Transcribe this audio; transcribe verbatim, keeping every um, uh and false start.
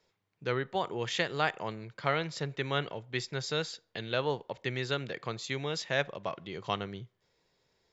The report will shed light on current sentiment of businesses and level of optimism that consumers have about the economy